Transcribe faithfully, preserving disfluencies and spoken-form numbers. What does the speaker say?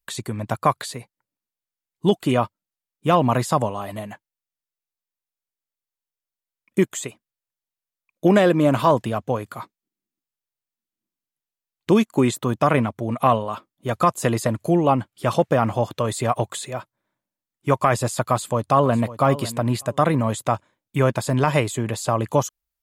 kaksikymmentäkaksi. Lukija Jalmari Savolainen. yksi. Unelmien haltijapoika. Tuikku istui tarinapuun alla ja katseli sen kullan ja hopean hohtoisia oksia. Jokaisessa kasvoi tallenne kaikista niistä tarinoista, joita sen läheisyydessä oli koskaan.